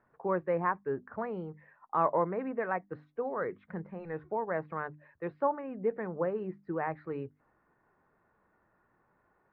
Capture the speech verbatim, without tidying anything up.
of course, they have to clean, uh, or maybe they're like the storage containers for restaurants. There's so many different ways to actually